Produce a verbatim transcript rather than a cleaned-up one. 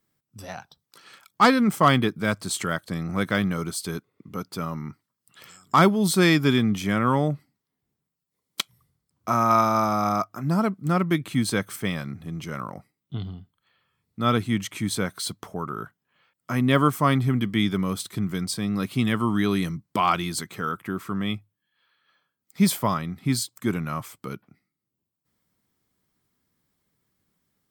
that. I didn't find it that distracting. Like, I noticed it, but um, I will say that in general, uh, I'm not a not a big Cusack fan in general. Mm-hmm. Not a huge Cusack supporter. I never find him to be the most convincing. Like, he never really embodies a character for me. He's fine. He's good enough, but